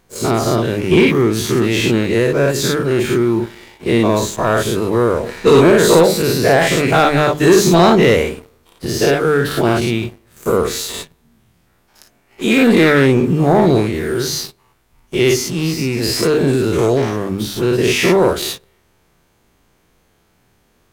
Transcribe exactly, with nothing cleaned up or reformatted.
uh, Hebrews tradition, yeah, but it's certainly true in most parts of the world. The winter solstice is actually coming up this Monday, December twenty-first. Even during normal years, it's easy to slip into the doldrums with a short